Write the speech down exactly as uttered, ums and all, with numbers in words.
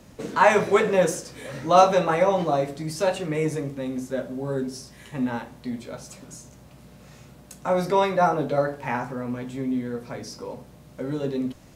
I have witnessed love in my own life do such amazing things that words cannot do justice. I was going down a dark path around my junior year of high school. I really didn't